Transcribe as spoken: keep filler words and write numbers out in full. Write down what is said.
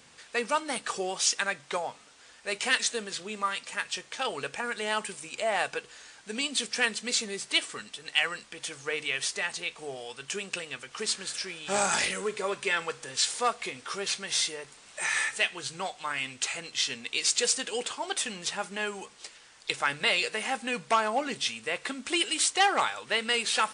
They run their course and are gone. They catch them as we might catch a coal, apparently out of the air, but the means of transmission is different, an errant bit of radio static or the twinkling of a Christmas tree. Ah, here we go again with this fucking Christmas shit. That was not my intention. It's just that automatons have no... If I may, they have no biology. They're completely sterile. They may suffer